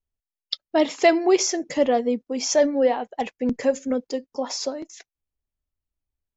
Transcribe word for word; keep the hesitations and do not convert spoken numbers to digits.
Mae'r themwys yn cyrraedd ei bwysau mwyaf erbyn cyfnod y glasoed.